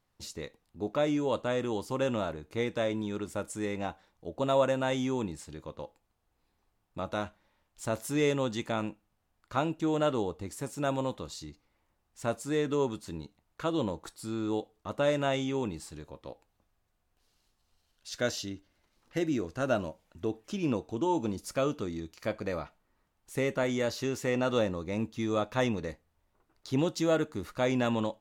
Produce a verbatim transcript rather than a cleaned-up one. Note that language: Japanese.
して誤解を与える恐れのある形態による撮影が行われないようにすること。また、撮影の時間、環境などを適切なものとし、撮影動物に過度の苦痛を与えないようにすること。しかし、蛇をただのドッキリの小道具に使うという企画では、生態や習性などへの言及は皆無で、気持ち悪く不快なもの